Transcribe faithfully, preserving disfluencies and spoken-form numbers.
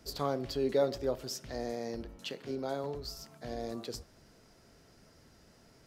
It's time to go into the office and check emails and just